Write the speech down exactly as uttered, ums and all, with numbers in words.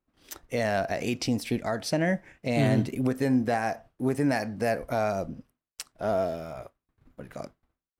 uh, at eighteenth Street Art Center, and mm-hmm. within that, within that, that, um, uh, what do you call it?